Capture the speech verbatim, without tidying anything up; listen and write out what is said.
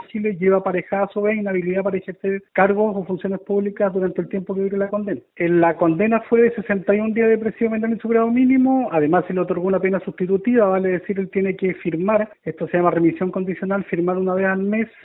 Chile lleva aparejada a su vez inhabilidad para ejercer cargos o funciones públicas durante el tiempo que dure la condena. La condena fue de sesenta y un días de presidio mental en su grado mínimo, además se le otorgó una pena sustitutiva, vale decir, él tiene que firmar, esto se llama remisión condicional, firmar una vez al mes